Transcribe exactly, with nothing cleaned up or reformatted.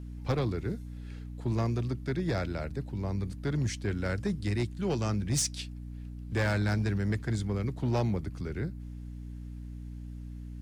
paraları kullandırdıkları yerlerde, kullandırdıkları müşterilerde gerekli olan risk değerlendirme mekanizmalarını kullanmadıkları,